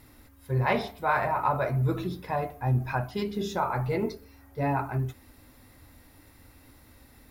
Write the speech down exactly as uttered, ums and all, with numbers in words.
Vielleicht war er aber in Wirklichkeit ein pathetischer Agent der Antonio